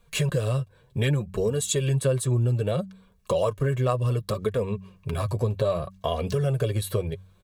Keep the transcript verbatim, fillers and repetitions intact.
ముఖ్యంగా నేను బోనస్ చెల్లించాల్సి ఉన్నందున కార్పొరేట్ లాభాలు తగ్గటం నాకు కొంత ఆందోళన కలిగిస్తోంది.